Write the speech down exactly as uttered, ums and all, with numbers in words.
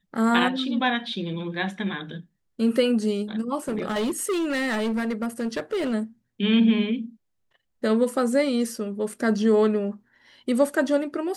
Ah, Baratinho, baratinho, não gasta nada. entendi. Nossa, Entendeu? aí sim, né? Aí vale bastante a pena. Uhum. Então eu vou fazer isso, vou ficar de olho. E vou ficar de olho em promoção.